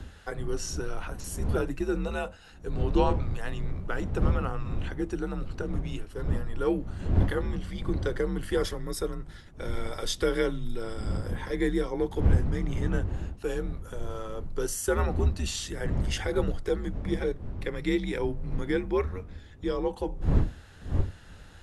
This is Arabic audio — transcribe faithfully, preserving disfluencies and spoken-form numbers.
يعني بس حسيت بعد كده إن أنا الموضوع يعني بعيد تمامًا عن الحاجات اللي أنا مهتم بيها، فاهم؟ يعني لو هاكمّل فيه كنت هاكمّل فيه عشان مثلًا آآ أشتغل آه، حاجة ليها علاقة بالألماني هنا، فاهم؟ آآ بس أنا ما كنتش يعني ما فيش حاجة مهتم بيها كمجالي أو مجال برّه ليها علاقة